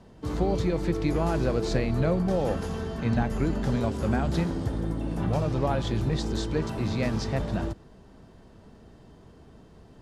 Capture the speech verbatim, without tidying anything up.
forty or fifty riders, I would say, no more in that group coming off the mountain. One of the riders who's missed the split is Jens Heppner.